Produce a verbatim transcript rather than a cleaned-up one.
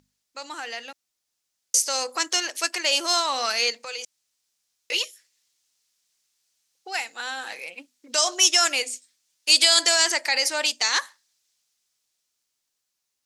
Vamos a hablarlo. Esto, ¿cuánto le- fue que le dijo el policía? Jue madre. Dos millones. ¿Y yo dónde voy a sacar eso ahorita? ¿Ah?